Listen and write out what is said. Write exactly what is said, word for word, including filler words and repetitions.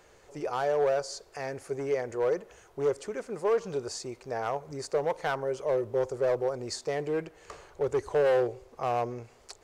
the iOS and for the Android. We have two different versions of the Seek now. These thermal cameras are both available in the standard, what they call um,